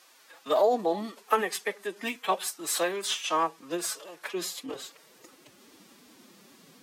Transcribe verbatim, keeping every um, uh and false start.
The album unexpectedly tops the sales chart this Christmas.